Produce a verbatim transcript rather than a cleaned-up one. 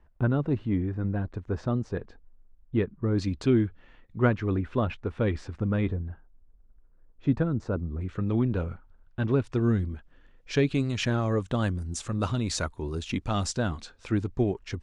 another hue than that of the sunset, yet rosy too, gradually flushed the face of the maiden. She turned suddenly from the window and left the room, shaking a shower of diamonds from the honeysuckle as she passed out through the porch